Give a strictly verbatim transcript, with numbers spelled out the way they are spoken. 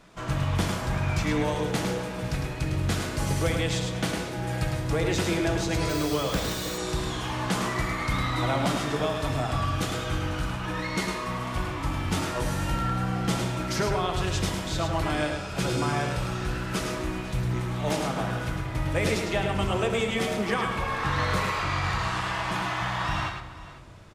Jewel, the greatest, greatest female singer in the world. And I want you to welcome her. A true artist, someone I have admired all my life. Ladies and gentlemen, Olivia Newton-John.